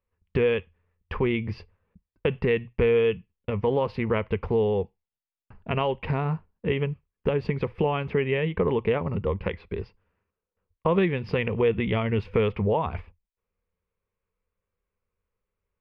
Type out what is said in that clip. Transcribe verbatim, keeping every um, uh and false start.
dirt, twigs, a dead bird, a velociraptor claw, an old car even. Those things are flying through the air. You've got to look out when a dog takes a piss. I've even seen it where the owner's first wife